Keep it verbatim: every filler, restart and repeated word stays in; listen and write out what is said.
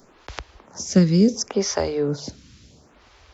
советский союз